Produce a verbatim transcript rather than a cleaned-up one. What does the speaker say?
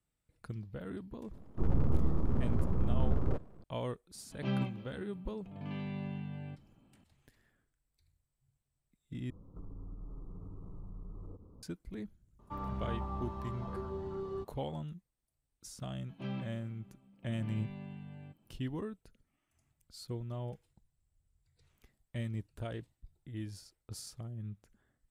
second variable, and now our second variable is explicitly by putting colon sign and any keyword. So now any type is assigned